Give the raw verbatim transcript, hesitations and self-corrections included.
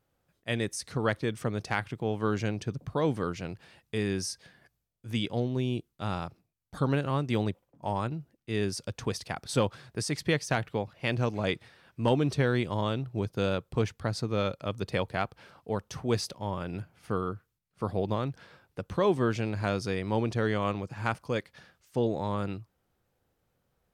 and it's corrected from the tactical version to the pro version, is the only uh, permanent on, the only on is a twist cap. So the six P X Tactical handheld light, momentary on with the push press of the of the tail cap, or twist on for for hold on. The pro version has a momentary on with a half click, full on